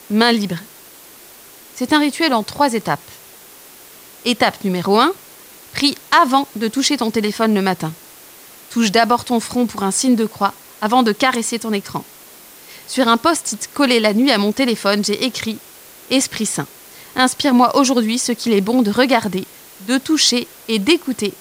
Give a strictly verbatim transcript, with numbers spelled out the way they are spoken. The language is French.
Main libre. C'est un rituel en trois étapes. Étape numéro un, prie avant de toucher ton téléphone le matin. Touche d'abord ton front pour un signe de croix avant de caresser ton écran. Sur un post-it collé la nuit à mon téléphone, j'ai écrit « Esprit Saint, inspire-moi aujourd'hui ce qu'il est bon de regarder, de toucher et d'écouter